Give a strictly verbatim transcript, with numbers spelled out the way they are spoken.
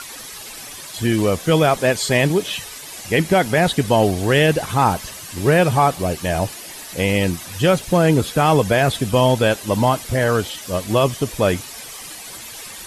to uh, fill out that sandwich. Gamecock basketball red hot, red hot right now, and just playing a style of basketball that Lamont Paris uh, loves to play.